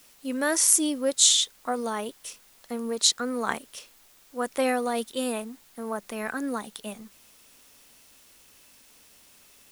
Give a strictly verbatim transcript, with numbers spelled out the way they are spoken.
You must see which are like and which unlike, what they are like in and what they are unlike in.